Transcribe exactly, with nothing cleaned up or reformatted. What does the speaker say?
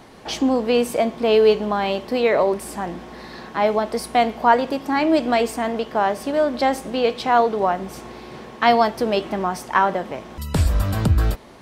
Watch movies and play with my two-year-old son. I want to spend quality time with my son because he will just be a child once. I want to make the most out of it.